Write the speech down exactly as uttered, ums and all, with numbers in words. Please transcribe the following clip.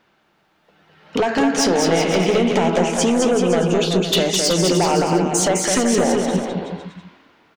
La canzone è diventata il singolo di maggior successo dell'album Sex and Love.